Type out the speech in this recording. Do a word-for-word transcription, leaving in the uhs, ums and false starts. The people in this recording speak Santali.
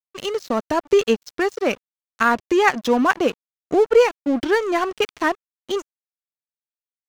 ᱤᱧ ᱥᱚᱛᱟᱵᱫᱤ ᱮᱠᱥᱯᱨᱮᱥ ᱨᱮ ᱟᱹᱲᱛᱤᱭᱟᱜ ᱡᱚᱢᱟᱜ ᱨᱮ ᱩᱯ ᱨᱮᱭᱟᱜ ᱠᱩᱴᱨᱟᱹᱧ ᱧᱟᱢ ᱠᱮᱫ ᱠᱷᱟᱱ ᱤᱧ